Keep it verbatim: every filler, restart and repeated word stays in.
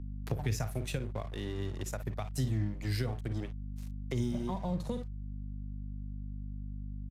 pour que ça fonctionne, quoi. Et, et ça fait partie du, du jeu, entre guillemets. Et... En, entre autres,